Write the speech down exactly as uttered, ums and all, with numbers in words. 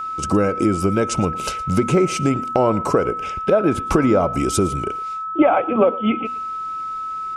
grant is the next one. Vacationing on credit. That is pretty obvious, isn't it? Yeah, look, you,